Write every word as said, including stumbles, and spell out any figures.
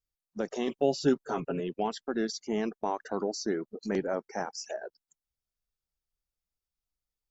The Campbell Soup Company once produced canned mock turtle soup made of calf's head.